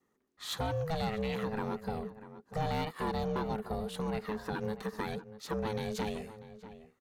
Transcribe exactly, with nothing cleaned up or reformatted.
Short गलेरनि हाग्रामाखौ गलेर आरो मागुरखौ संरैखा खालामनो थाखाय सामलायनाय जायो।